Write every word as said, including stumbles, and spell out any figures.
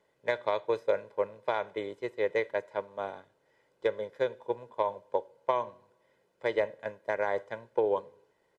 และขอกุศลผลความดีที่เธอได้กระทำมาจะเป็นเครื่องคุ้มครองปกป้องพยันอันตรายทั้งปวง